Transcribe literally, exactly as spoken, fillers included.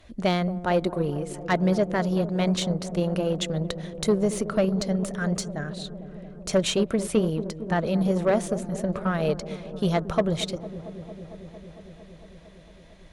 Then, by degrees, admitted that he had mentioned the engagement to this acquaintance and to that, till she perceived that in his restlessness and pride he had published it.